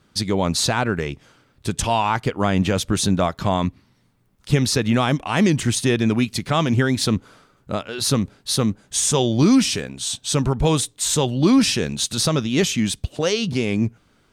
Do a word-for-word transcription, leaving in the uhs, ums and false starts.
ago on Saturday to talk at ryan jesperson dot com. Kim said, you know, I'm I'm interested in the week to come in hearing some uh, some some solutions, some proposed solutions to some of the issues plaguing